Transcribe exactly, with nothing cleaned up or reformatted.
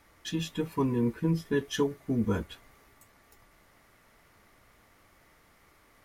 Geschichte von dem Künstler Joe Kubert.